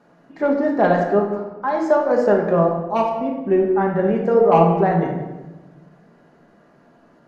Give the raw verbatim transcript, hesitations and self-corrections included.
Through this telescope, I saw a circle of deep blue and a little round planet.